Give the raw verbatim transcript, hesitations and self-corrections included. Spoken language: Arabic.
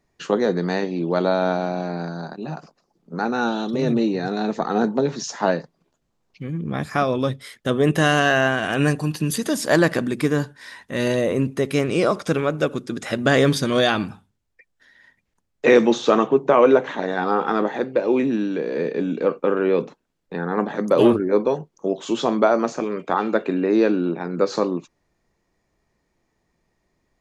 مش وجع دماغي ولا. لا، ما انا مية فاهم. مية، انا انا أنا دماغي في السحاب. مم، معاك حق والله. طب انت، انا كنت نسيت اسالك قبل كده، اه انت كان ايه اكتر ماده كنت بتحبها ايام ثانويه عامه؟ إيه، بص انا كنت هقول لك حاجه. انا انا بحب قوي ال... ال... الرياضه. يعني انا بحب قوي اه. الرياضه، وخصوصا بقى مثلا انت عندك اللي هي الهندسه